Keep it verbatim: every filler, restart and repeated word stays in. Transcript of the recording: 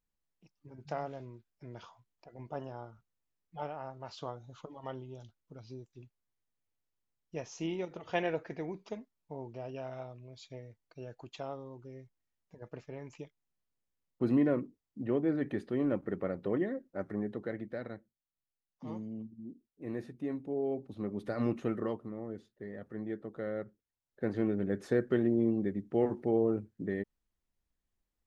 instrumental en, en mejor. Te acompaña más, más suave, de forma más liviana, por así decirlo. ¿Y así otros géneros que te gusten o que haya, no sé, que haya escuchado o que tengas preferencia? Pues mira, yo desde que estoy en la preparatoria aprendí a tocar guitarra Ah, y en ese tiempo pues me gustaba mucho el rock, ¿no? Este, aprendí a tocar canciones de Led Zeppelin, de Deep Purple, de